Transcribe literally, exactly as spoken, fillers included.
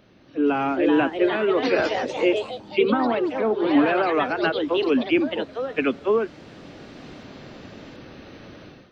La, en la cena lo que hace es, si Mao ha entrado como le ha dado la gana todo el tiempo, pero todo el